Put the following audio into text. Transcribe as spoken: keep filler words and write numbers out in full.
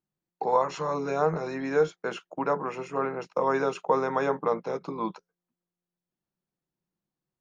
Oarsoaldean, adibidez, eskura prozesuaren eztabaida eskualde mailan planteatu dute.